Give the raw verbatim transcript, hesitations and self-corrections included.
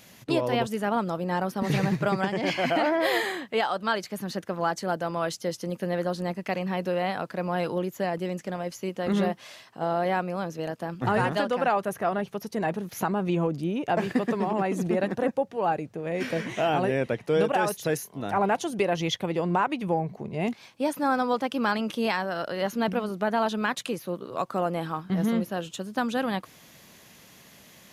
Nie, to alebo... ja vždy zavolám novinárov, samozrejme v prvom rade. Ja od malička som všetko vláčila domov, ešte, ešte nikto nevedel, že nejaká Karin Hajduje, okrem mojej ulice a Devinskej Novej Vsi, takže mm-hmm. uh, ja milujem zvieratá. Ale to je dobrá otázka, ona ich v podstate najprv sama vyhodí, aby ich potom mohla aj zbierať pre popularitu. Hej. To, Á, ale, nie, tak to je, dobrá, to je cestné. Ale na čo zbieraš ježka? Veď on má byť vonku, nie? Jasné, len on bol taký malinký a ja som najprv zbadala, že mačky sú okolo neho. Mm-hmm. Ja som myslela, že čo to tam žerú, nejakú